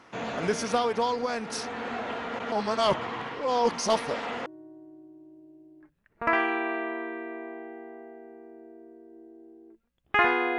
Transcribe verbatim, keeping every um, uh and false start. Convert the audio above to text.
And this is how it all went. Oh man, oh, suffer.